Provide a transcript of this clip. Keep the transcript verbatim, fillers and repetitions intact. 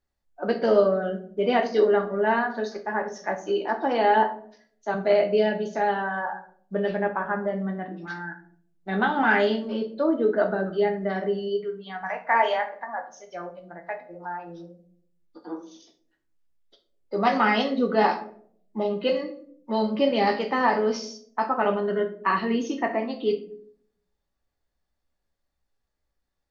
Betul. Jadi harus diulang-ulang, terus kita harus kasih apa ya, sampai dia bisa benar-benar paham dan menerima. Memang main itu juga bagian dari dunia mereka ya, kita nggak bisa jauhin mereka dari main. Cuman main juga mungkin mungkin ya kita harus apa kalau menurut ahli sih katanya kita